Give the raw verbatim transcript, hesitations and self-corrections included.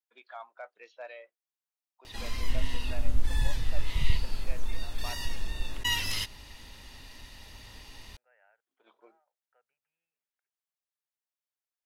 कभी काम का प्रेशर है, कुछ पैसे का प्रेशर है, तो बहुत सारी चीजें चलती रहती है ना बात यार। बिल्कुल